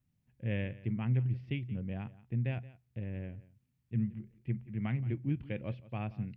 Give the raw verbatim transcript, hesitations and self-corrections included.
Øh, det mangler at blive set noget mere. Den der, øh, det, det mangler at blive udbredt også bare sådan